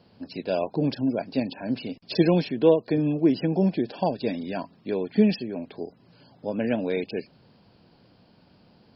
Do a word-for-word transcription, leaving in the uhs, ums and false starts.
级的工程软件产品，其中许多跟卫星工具套件一样有军事用途。我们认为这